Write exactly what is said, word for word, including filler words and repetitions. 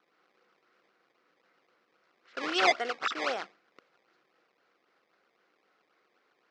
привет, Алексей.